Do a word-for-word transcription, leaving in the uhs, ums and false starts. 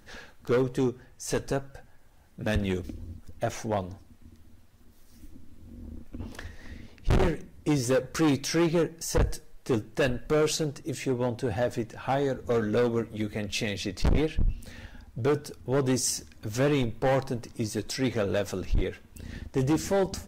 Go to Setup menu, F one. Here is a pre-trigger set till ten percent. If you want to have it higher or lower, you can change it here. But what is very important is the trigger level here. The default